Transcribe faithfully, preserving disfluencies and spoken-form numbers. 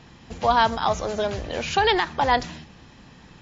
Vorhaben aus unserem schönen Nachbarland